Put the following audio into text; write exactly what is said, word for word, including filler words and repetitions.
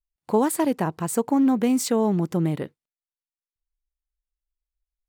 壊されたパソコンの弁償を求める。